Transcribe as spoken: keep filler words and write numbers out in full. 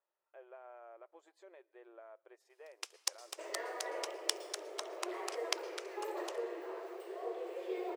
La, la posizione del Presidente, peraltro...